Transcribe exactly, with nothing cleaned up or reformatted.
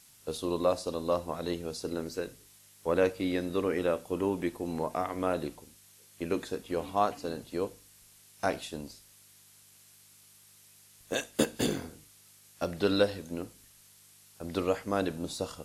Rasulullah sallallahu alaihi wasallam said, وَلَكِنْ يَنْظُرُ إِلَىٰ قُلُوبِكُمْ وَأَعْمَالِكُمْ. He looks at your hearts and at your actions. Abdullah ibn Abdul Rahman ibn Sakhr